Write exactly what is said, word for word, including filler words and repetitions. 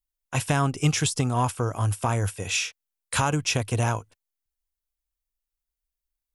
I found interesting offer on Firefish. Kadu, check it out.